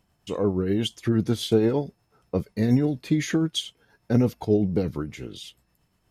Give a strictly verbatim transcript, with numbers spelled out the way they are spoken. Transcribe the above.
are raised through the sale of annual T-shirts and of cold beverages.